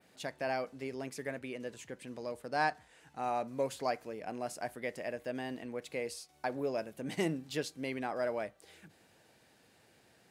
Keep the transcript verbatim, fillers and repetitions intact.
check that out. The links are going to be in the description below for that, uh, most likely, unless I forget to edit them in, in which case I will edit them in, just maybe not right away.